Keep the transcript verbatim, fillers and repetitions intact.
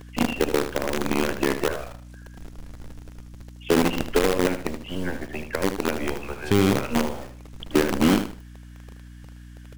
Cícero Paulino Yaya, solicitó a la Argentina que se incauta el avión venezolano. Sí.